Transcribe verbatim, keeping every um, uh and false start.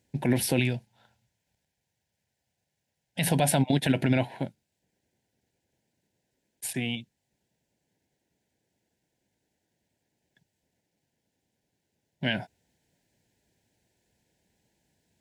un color sólido. Eso pasa mucho en los primeros juegos. Sí, bueno,